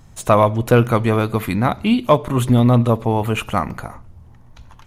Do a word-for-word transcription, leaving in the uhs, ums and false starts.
Stała butelka białego wina i opróżniona do połowy szklanka.